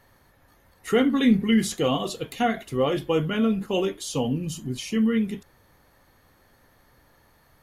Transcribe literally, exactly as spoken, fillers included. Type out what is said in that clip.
Trembling Blue Scars are characterized by melancholic songs with shimmering guitar.